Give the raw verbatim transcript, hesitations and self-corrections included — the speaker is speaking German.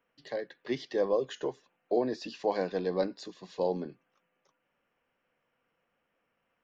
In Wirklichkeit bricht der Werkstoff, ohne sich vorher relevant zu verformen.